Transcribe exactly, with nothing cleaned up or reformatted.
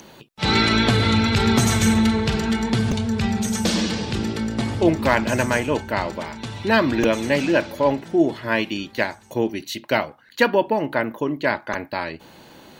องค์การอนามัยโลกกล่าวว่าน้ำเหลืองในเลือดของผู้หายดีจากโควิด สิบเก้า จะบ่ป้องกันคนจากการตาย